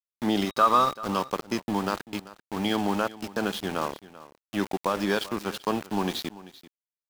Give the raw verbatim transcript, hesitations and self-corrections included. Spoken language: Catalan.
Militava en el Partit Monàrquic Unió Monàrquica Nacional i ocupà diversos escons municipals.